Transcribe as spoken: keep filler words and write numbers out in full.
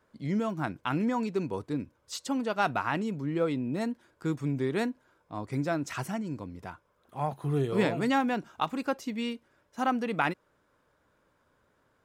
유명한 악명이든 뭐든 시청자가 많이 물려있는 그 분들은 어, 굉장한 자산인 겁니다. 아, 그래요? 네, 왜냐하면 아프리카 티비 사람들이 많이